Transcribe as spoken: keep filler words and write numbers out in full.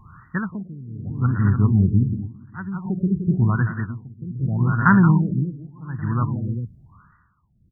Es la gente de John Medina ha dicho que los titulares de ayuda